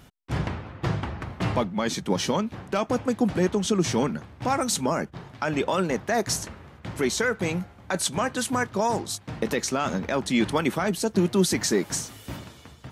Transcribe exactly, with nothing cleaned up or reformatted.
Pag may sitwasyon, dapat may kumpletong solusyon. Parang Smart, only all-net text, free surfing, at smart-to-smart calls. I-text lang ang L T U twenty-five sa two two six six.